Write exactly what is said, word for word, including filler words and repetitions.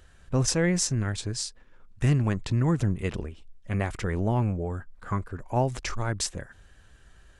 Belisarius and Narses then went to northern Italy, and after a long war, conquered all the tribes there.